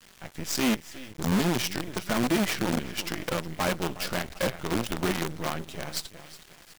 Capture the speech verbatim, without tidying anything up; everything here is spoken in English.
I can see the ministry, the foundational ministry of Bible Tract Echoes, the radio broadcast,